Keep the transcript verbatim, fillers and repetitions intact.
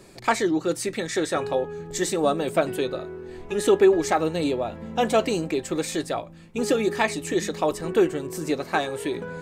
他是如何欺骗摄像头执行完美犯罪的。英秀被误杀的那一晚，按照电影给出的视角，英秀一开始确实掏枪对准自己的太阳穴，